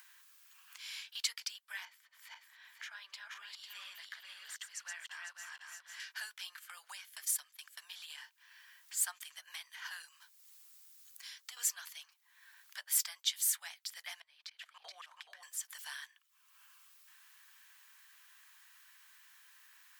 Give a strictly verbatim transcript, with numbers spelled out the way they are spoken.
He took a deep breath, trying to breathe in the clues to his whereabouts, hoping for a whiff of something familiar, something that meant home. There was nothing but the stench of sweat that emanated from all occupants of the van.